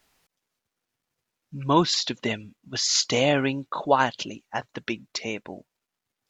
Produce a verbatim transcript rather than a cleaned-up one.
Most of them were staring quietly at the big table.